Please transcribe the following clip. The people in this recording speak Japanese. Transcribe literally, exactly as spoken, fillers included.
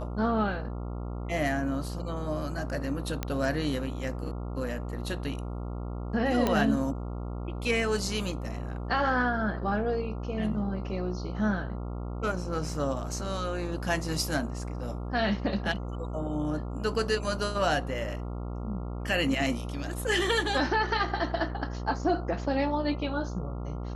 はええ、あの、その中でもちょっと悪い役をやってる、ちょっと、い。へ要はあえ。の、イケオジみたいな。ああ、悪い系のイケオジ。はそうそうそう、そういう感じの人なんですけど、い。はい。あの、どこでもドアでうん。彼に会いに行きます。あ、そっか、それもできますもんね。